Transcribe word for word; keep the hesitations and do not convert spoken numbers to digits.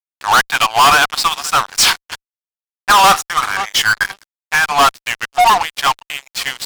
directed a lot of episodes of Severance. Had a lot to do with it, he sure did. Had a lot to do. Before we jump into